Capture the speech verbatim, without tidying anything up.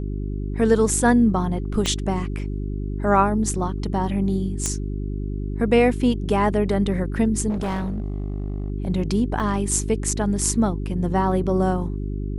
her little sunbonnet pushed back, her arms locked about her knees, her bare feet gathered under her crimson gown, and her deep eyes fixed on the smoke in the valley below.